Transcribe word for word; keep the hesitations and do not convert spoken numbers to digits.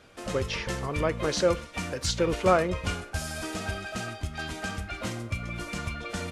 which, unlike myself, it's still flying.